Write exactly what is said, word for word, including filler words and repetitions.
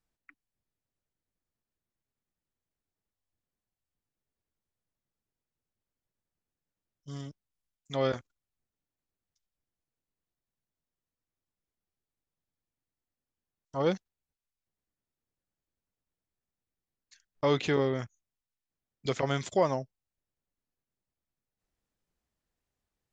Hmm. Ouais. Ah ouais? Ah ok, ouais, ouais. Il doit faire même froid, non?